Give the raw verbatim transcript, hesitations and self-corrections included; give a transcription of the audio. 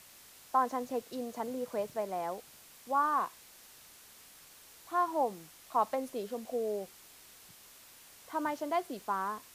ตอนฉันเช็คอินฉันรีเควสต์ไปแล้วว่าผ้าห่มขอเป็นสีชมพูทำไมฉันได้สีฟ้า